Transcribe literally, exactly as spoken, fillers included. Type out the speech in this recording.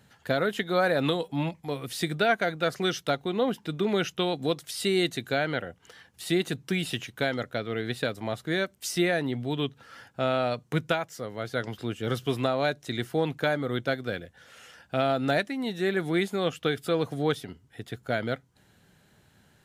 Короче говоря, ну, всегда, когда слышу такую новость, ты думаешь, что вот все эти камеры, все эти тысячи камер, которые висят в Москве, все они будут э, пытаться, во всяком случае, распознавать телефон, камеру и так далее. Э, на этой неделе выяснилось, что их целых восемь, этих камер.